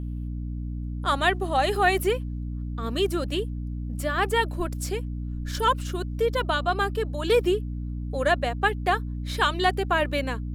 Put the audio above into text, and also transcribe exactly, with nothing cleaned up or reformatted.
আমার ভয় হয় যে আমি যদি যা যা ঘটছে সব সত্যিটা বাবা মাকে বলে দিই, ওরা ব্যাপারটা সামলাতে পারবে না।